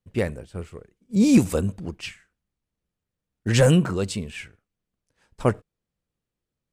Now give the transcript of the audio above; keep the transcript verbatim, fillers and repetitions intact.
变得他说一文不值，人格尽失。他说